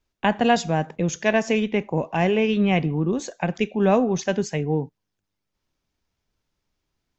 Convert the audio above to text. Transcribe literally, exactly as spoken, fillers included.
Atlas bat euskaraz egiteko ahaleginari buruz artikulu hau gustatu zaigu.